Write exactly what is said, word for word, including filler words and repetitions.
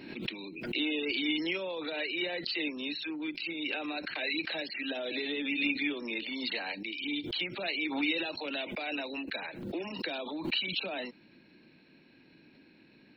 inyoka iyatshengisa ukuthi ikhasi layo lelebilikiyo ngelinjani, ikhipha ibuyela khona pana kumgaba. Umgaba ukhitshwa